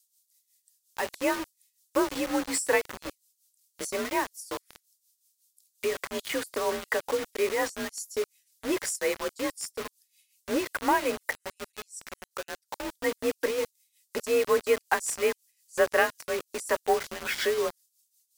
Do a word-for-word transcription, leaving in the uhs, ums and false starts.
Океан был ему не сродни, земля отцов. Бирк не чувствовал никакой привязанности ни к своему детству, ни к маленькому еврейскому городку на Днепре, где его дед ослеп за дратвой и сапожным шилом,